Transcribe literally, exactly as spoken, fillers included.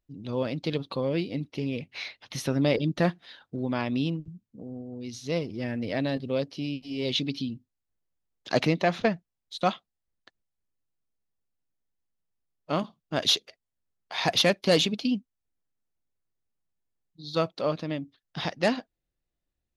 اللي هو انت اللي بتقرري انت هتستخدميها امتى ومع مين وازاي. يعني انا دلوقتي جي بي تي اكيد انت عارفاه، صح؟ اه ش- ح- شات جي بي تي. بالظبط، اه تمام. ه- ده